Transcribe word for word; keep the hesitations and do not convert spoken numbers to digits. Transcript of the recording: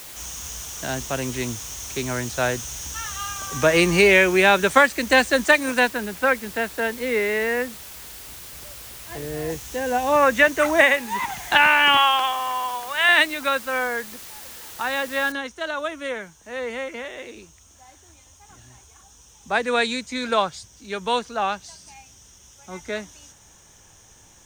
Uh, parang Jing, King are inside. But in here, we have the first contestant, second contestant, and the third contestant is... is Stella. Oh, Gento wins! Oh, and you go third. Hi, Adriana. Stella, wave here. Hey, hey, hey. By the way, you two lost. You're both lost. Okay.